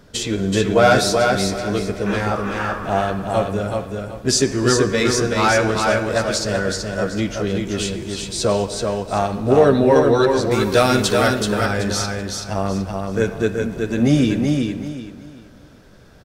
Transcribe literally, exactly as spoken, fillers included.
issue in the Midwest. I mean, if you look at the map um, of, the, of the Mississippi River Basin, Iowa is like the epicenter of nutrient issues. So, so um, more and more work is being done to recognize um, the, the, the, the need.